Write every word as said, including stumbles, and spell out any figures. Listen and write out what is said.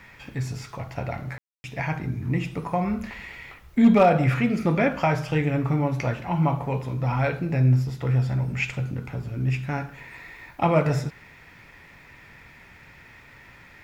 ist es Gott sei Dank. Er hat ihn nicht bekommen. Über die Friedensnobelpreisträgerin können wir uns gleich auch mal kurz unterhalten, denn es ist durchaus eine umstrittene Persönlichkeit. Aber das ist